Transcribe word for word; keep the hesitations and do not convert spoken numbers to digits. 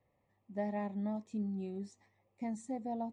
that are not in use can save a lot